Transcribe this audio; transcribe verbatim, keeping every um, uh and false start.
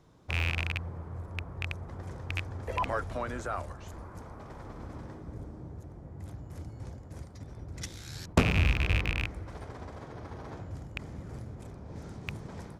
Hardpoint is ours.